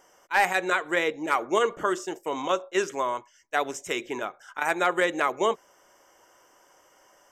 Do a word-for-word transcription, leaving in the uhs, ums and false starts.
I have not read not one person from Islam that was taken up. I have not read not one